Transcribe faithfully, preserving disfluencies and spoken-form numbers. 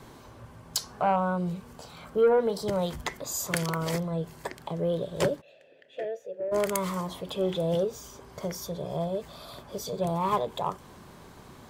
um, we were making like slime like every day. She was sleeping around my house for two days because today, because today I had a doc